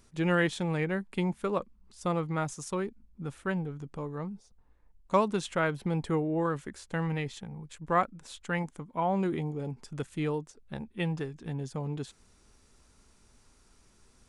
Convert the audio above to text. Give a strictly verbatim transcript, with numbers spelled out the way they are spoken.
A generation later, King Philip, son of Massasoit, the friend of the Pilgrims, called his tribesmen to a war of extermination, which brought the strength of all New England to the field and ended in his own destruction.